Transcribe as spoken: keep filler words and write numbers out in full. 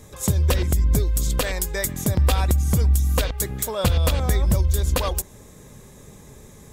Send Daisy Dukes, spandex and body suits at the club. They know just what